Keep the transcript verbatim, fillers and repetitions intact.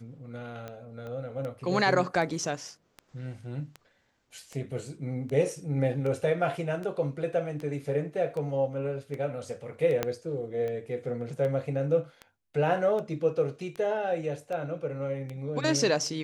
una, una dona. Bueno, como una rosca, quizás. Uh-huh. Sí, pues, ¿ves? Me lo estaba imaginando completamente diferente a como me lo has explicado. No sé por qué, ya ves tú, que, que, pero me lo estaba imaginando plano, tipo tortita y ya está, ¿no? Pero no hay ningún... Puede ser así.